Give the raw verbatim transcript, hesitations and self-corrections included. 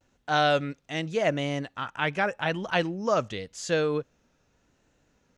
Um, and yeah, man, I, I got it. I, I loved it. So